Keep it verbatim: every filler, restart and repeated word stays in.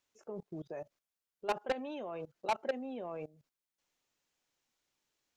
konfuze: la premiojn, la premiojn.